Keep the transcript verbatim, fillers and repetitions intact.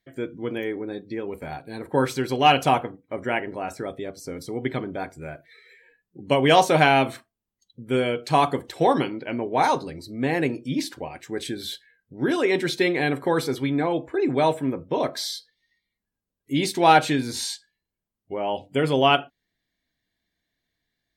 that when they when they deal with that. And of course, there's a lot of talk of, of Dragonglass throughout the episode, so we'll be coming back to that. But we also have the talk of Tormund and the Wildlings manning Eastwatch, which is really interesting. And of course, as we know pretty well from the books, Eastwatch is, well, there's a lot